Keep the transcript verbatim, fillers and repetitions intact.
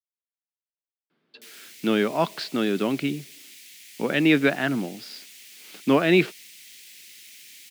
nor your ox, nor your donkey, or any of your animals, nor any